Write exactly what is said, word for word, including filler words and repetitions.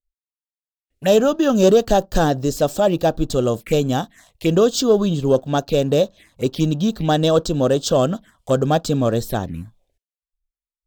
Nairobi ong'ere kaka the Safari Capital of Kenya kendo ochiwo winjruok makende e kind gik ma ne otimore chon kod matimore sani.